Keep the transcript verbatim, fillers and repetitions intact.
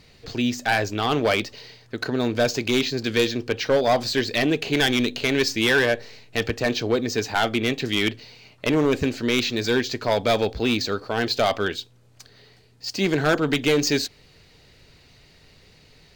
Police as non-white. The Criminal Investigations Division, patrol officers, and the K nine unit canvassed the area, and potential witnesses have been interviewed. Anyone with information is urged to call Belleville Police or Crime Stoppers. Stephen Harper begins his